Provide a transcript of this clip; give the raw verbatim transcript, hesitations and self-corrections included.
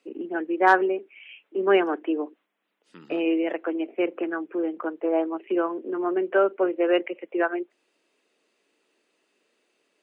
inolvidable e moi emotivo. Uh-huh. Eh, de recoñecer que non pude conter a emoción no momento pois de ver que efectivamente